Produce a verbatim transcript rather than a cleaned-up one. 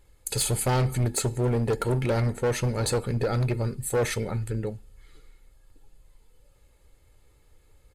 Das Verfahren findet sowohl in der Grundlagenforschung als auch in der angewandten Forschung Anwendung.